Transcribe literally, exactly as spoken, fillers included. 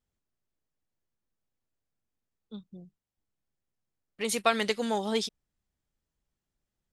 Ujú. Principalmente como vos dijiste.